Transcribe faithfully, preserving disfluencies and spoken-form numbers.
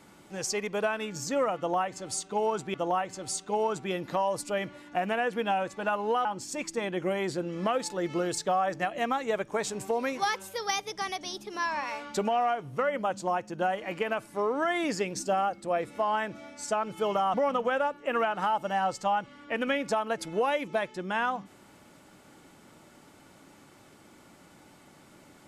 in the city, but only zero the likes of Scoresby, the likes of Scoresby and Coldstream. And then, as we know, it's been around sixteen degrees and mostly blue skies. Now, Emma, you have a question for me? What's the weather going to be tomorrow? Tomorrow, very much like today. Again, a freezing start to a fine, sun-filled afternoon. More on the weather in around half an hour's time. In the meantime, let's wave back to Mal.